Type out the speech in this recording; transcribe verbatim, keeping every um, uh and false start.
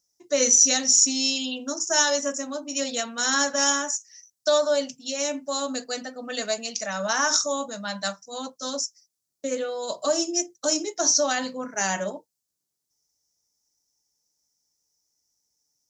especial, sí, no sabes, hacemos videollamadas todo el tiempo, me cuenta cómo le va en el trabajo, me manda fotos, pero hoy me, hoy me pasó algo raro.